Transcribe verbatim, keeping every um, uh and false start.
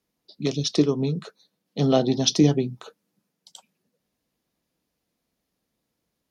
y el estilo Ming en la dinastía Ming.